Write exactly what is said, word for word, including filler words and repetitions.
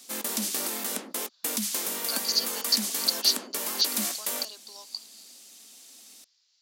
Как сделать удачный домашний в контуре блок?